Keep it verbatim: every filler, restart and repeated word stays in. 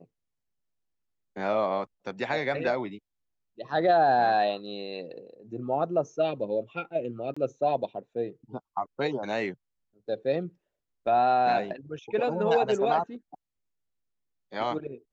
اه اه، طب دي حاجه جامده قوي دي. دي حاجة اه يعني، دي المعادلة الصعبة، هو محقق المعادلة الصعبة حرفيا. حرفيا ايوه. انت فاهم؟ ايوه فالمشكلة ان وكمان هو انا سمعت. دلوقتي اه بتقول ايه؟